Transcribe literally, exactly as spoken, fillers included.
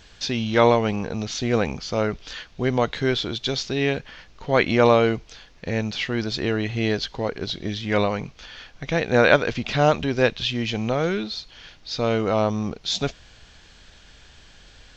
see yellowing in the ceiling. So where my cursor is just there, quite yellow, and through this area here it's quite is, is yellowing. Okay, now the other, if you can't do that, just use your nose. So um, sniff